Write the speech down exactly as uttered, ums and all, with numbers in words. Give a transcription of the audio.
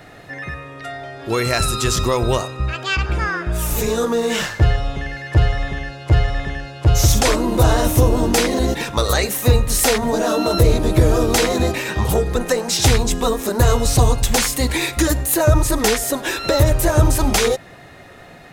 where he has to just grow up. I got a call. Feel me? Swung by for a minute. My life ain't the same without my baby girl in it. I'm hoping things change, but for now it's all twisted. Good times I miss them, bad times I'm getting.